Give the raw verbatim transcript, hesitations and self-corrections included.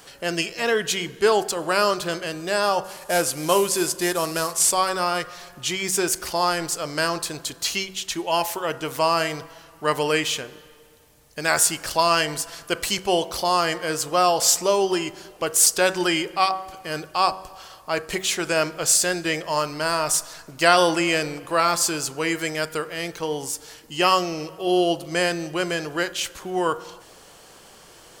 and the energy built around him. And now, as Moses did on Mount Sinai, Jesus climbs a mountain to teach, to offer a divine revelation. And as he climbs, the people climb as well, slowly but steadily up and up. I picture them ascending en masse, Galilean grasses waving at their ankles, young, old, men, women, rich, poor,